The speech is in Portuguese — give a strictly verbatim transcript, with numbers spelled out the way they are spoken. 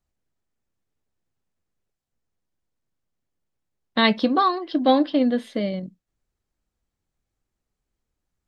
Ah, que bom, que bom que ainda você.